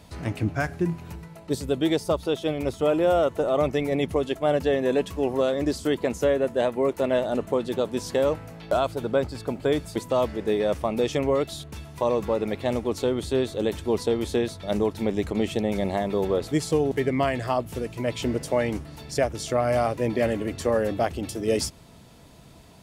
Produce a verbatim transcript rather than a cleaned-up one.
and compacted. This is the biggest substation in Australia. I don't think any project manager in the electrical industry can say that they have worked on a, on a project of this scale. After the bench is complete, we start with the uh, foundation works, followed by the mechanical services, electrical services, and ultimately commissioning and handovers. This will be the main hub for the connection between South Australia, then down into Victoria and back into the east.